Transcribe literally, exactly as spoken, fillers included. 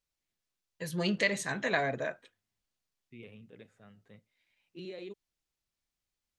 Es muy interesante, la verdad. Sí, es interesante. Y hay